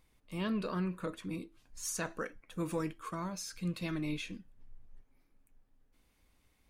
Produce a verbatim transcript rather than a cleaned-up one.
and uncooked meat separate to avoid cross-contamination.